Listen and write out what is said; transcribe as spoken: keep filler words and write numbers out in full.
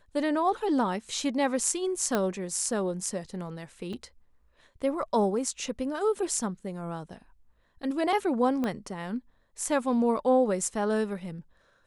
that in all her life she had never seen soldiers so uncertain on their feet. They were always tripping over something or other, and whenever one went down, several more always fell over him,